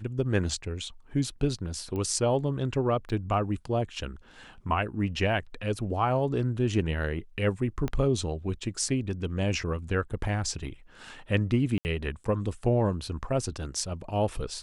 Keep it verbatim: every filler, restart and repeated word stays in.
of the ministers, whose business was seldom interrupted by reflection, might reject as wild and visionary every proposal which exceeded the measure of their capacity, and deviated from the forms and precedents of office.